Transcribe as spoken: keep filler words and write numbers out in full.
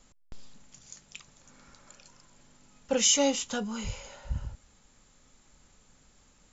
прощаюсь с тобой